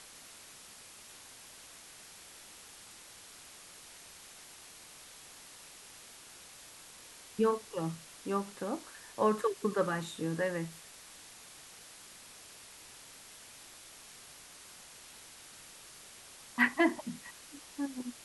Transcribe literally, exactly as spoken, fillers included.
Yoktu. Yoktu. Ortaokulda başlıyordu, evet.